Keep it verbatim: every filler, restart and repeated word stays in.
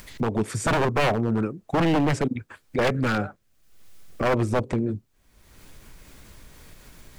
موجود في السيرفر بقى عموما كل الناس اللي لعبنا. اه بالظبط.